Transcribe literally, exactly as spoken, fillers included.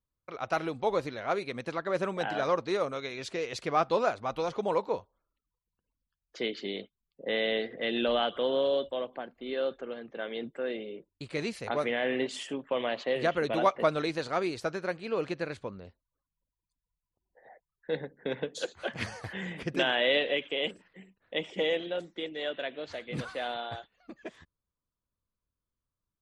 atarle un poco, decirle, Gavi, que metes la cabeza en un ventilador, tío, ¿no? Que es que es que va a todas, va a todas como loco. Sí, sí. Eh, él lo da todo, todos los partidos, todos los entrenamientos y... ¿Y qué dice? Al ¿Cuándo? Final es su forma de ser. Ya, pero tú cuando le dices, Gavi, estate tranquilo, ¿él qué te responde? te... Nada, es, es, que, es que él no entiende otra cosa que no sea...